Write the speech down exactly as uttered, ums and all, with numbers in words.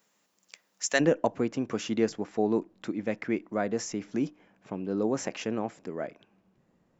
Standard operating procedures were followed to evacuate riders safely from the lower section of the ride.